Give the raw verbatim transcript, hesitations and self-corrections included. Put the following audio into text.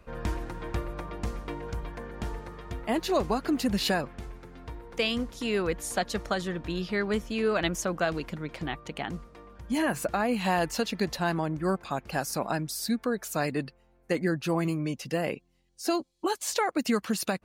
Angela, welcome to the show. Thank you. It's such a pleasure to be here with you, and I'm so glad we could reconnect again. Yes, I had such a good time on your podcast, so I'm super excited that you're joining me today. So let's start with your perspective